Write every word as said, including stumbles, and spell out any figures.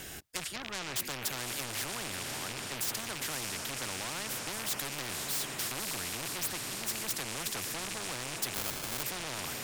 If you'd rather spend time enjoying your lawn instead of trying to keep it alive, there's good news. TruGreen is the easiest and most affordable way to get a beautiful lawn.